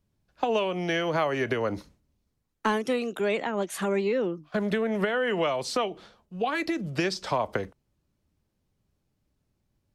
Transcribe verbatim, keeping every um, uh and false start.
Hello, New. How are you doing? I'm doing great, Alex. How are you? I'm doing very well. So, why did this topic